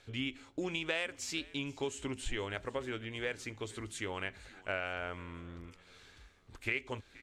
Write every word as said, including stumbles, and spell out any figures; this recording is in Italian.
di universi in costruzione. A proposito di universi in costruzione, ehm, che con